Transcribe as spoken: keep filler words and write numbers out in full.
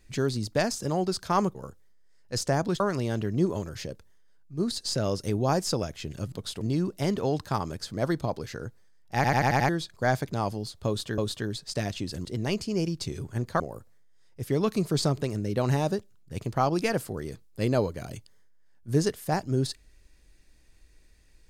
Jersey's best and oldest comic store. Established currently under new ownership, Moose sells a wide selection of bookstore new and old comics from every publisher, actors, graphic novels, posters, posters, statues, and in nineteen eighty-two and more. If you're looking for something and they don't have it, they can probably get it for you. They know a guy. Visit Fat Moose.